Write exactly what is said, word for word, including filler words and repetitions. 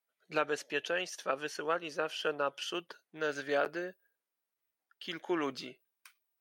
Dla bezpieczeństwa wysyłali zawsze naprzód na zwiady kilku ludzi.